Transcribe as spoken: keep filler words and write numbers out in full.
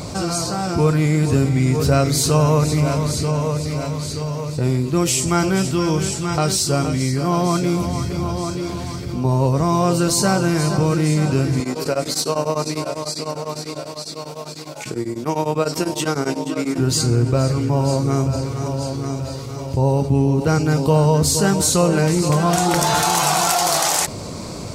بریده میترسانی ای دشمن دوست هستم ایرانی ما راز سر بریده میترسانی که نوبت جنگ میرسه بر ما هم با بودن قاسم سلیمانی